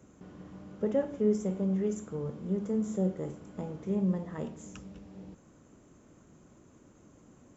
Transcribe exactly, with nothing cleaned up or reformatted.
Bedok View Secondary School, Newton Circus and Gillman Heights.